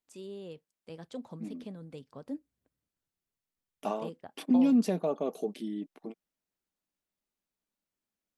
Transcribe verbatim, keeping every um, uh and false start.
집 내가 좀 음. 검색해 놓은 데 있거든? 나 내가 어. 풍년제가가 거기 본